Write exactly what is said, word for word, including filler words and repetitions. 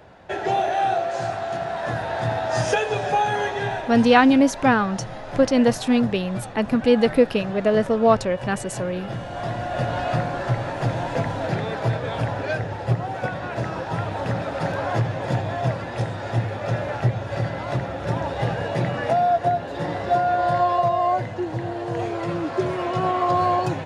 When the onion is browned, put in the string beans and complete the cooking with a little water if necessary.